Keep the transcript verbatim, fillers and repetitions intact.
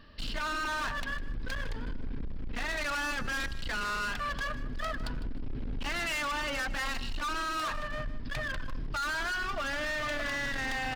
Shot! Taylor, back shot! Taylor, your back shot! Far away!